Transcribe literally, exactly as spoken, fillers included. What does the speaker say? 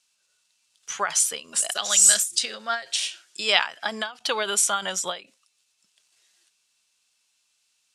pressing this. Selling this too much. Yeah, enough to where the son is like,